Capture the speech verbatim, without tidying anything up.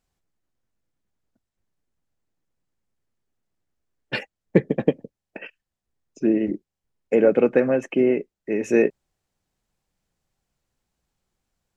Sí, el otro tema es que ese,